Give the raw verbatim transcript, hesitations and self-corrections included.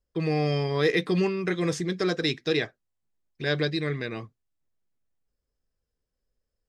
Como, es como un reconocimiento a la trayectoria, la de platino al menos.